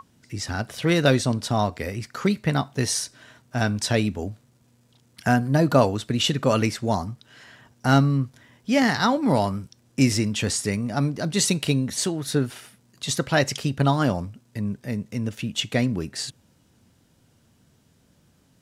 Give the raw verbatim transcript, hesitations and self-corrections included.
He's had three of those on target. He's creeping up this um, table. Um, no goals, but he should have got at least one. Um, yeah, Almiron is interesting. I'm, I'm just thinking sort of just a player to keep an eye on in, in, in the future game weeks.